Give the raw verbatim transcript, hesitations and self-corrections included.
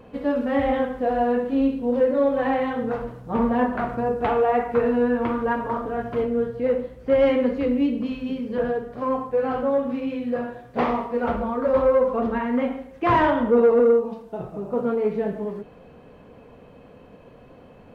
Verte qui courait dans l'herbe, on l'attrape par la queue, on la montre à ses messieurs, ces messieurs lui disent, trempe-la dans l'huile, trempe-la dans l'eau, comme un escargot. Quand on est jeune, pour